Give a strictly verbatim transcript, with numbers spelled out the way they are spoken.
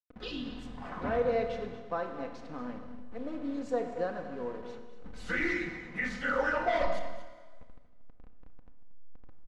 Might actually fight next time, and maybe use that gun of yours. See? He's nearly a month!